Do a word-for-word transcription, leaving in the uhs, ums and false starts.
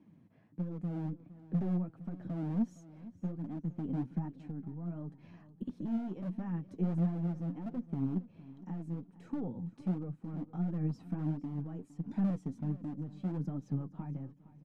building the work for kindness, building empathy in a fractured world. He, in fact, is now using empathy as a tool to reform others from the white supremacist movement, which he was also a part of.